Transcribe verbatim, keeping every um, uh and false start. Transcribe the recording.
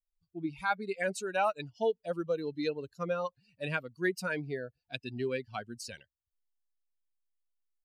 We'll be happy to answer it out and hope everybody will be able to come out and have a great time here at the Newegg Hybrid Center.